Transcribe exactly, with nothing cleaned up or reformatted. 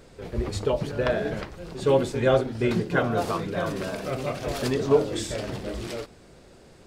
And it stops there. So obviously there hasn't been a camera van down there. And it looks